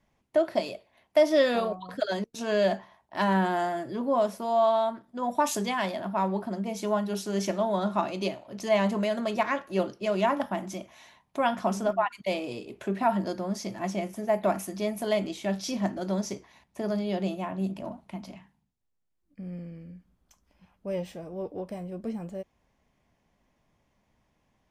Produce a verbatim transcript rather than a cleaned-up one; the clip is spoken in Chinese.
都可以。但是我哦，可能就是，嗯、如果说如果花时间而言的话，我可能更希望就是写论文好一点，这样就没有那么压有有压力的环境。不然考试的话，嗯你得 prepare 很多东西，而且是在短时间之内，你需要记很多东西，这个东西有点压力给我感觉。嗯，我也是，我我感觉不想再